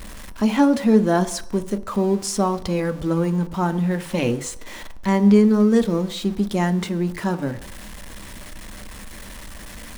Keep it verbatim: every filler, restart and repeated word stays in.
I held her thus with the cold salt air blowing upon her face, and in a little she began to recover.